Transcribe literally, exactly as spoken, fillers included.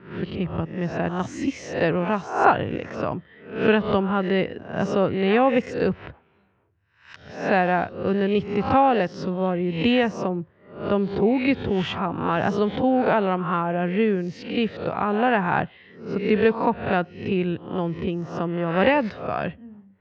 förknippat med så här nazister och rassar liksom. För att de hade, alltså när jag växte upp så här, under nittiotalet så var det ju det som de tog i Torshammar. Alltså de tog alla de här runskrift och alla det här. Så det blev kopplat till någonting som jag var rädd för.